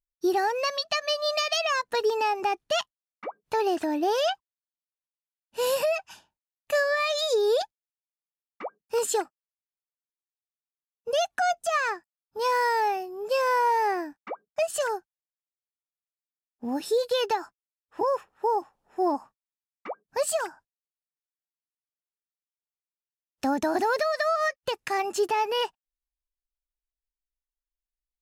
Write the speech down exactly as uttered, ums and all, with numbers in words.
いろんな見た目になれるアプリなんだって。どれどれ？ふふ、かわいい？よいしょ。猫ちゃん、にゃーにゃー。よいしょ。おひげだ。ほっほっほ。よいしょ。ドドドドドーって感じだね。